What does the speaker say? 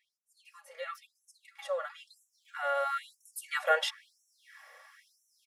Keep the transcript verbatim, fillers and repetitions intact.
Ti consiglierò sicuramente un amico, ehm, insegna francese.